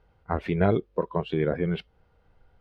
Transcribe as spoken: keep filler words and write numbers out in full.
Al final, por consideraciones